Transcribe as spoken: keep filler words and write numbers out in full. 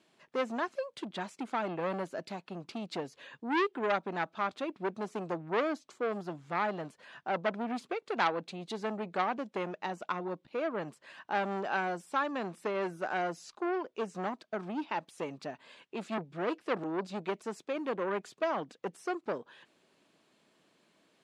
There's nothing to justify learners attacking teachers. We grew up in apartheid, witnessing the worst forms of violence, uh, but we respected our teachers and regarded them as our parents. Um, uh, Simon says, uh, school is not a rehab center. If you break the rules, you get suspended or expelled. It's simple.